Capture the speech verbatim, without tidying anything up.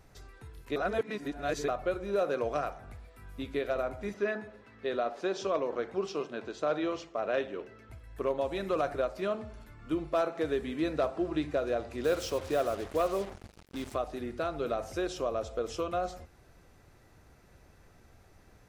que dan a esa pérdida del hogar y que garanticen el acceso a los recursos necesarios para ello, promoviendo la creación de un parque de vivienda pública de alquiler social adecuado y facilitando el acceso a las personas